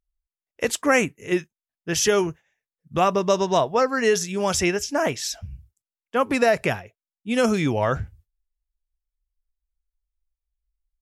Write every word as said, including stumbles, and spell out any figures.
It's great. It, the show, blah, blah, blah, blah, blah. Whatever it is that you want to say, that's nice. Don't be that guy. You know who you are.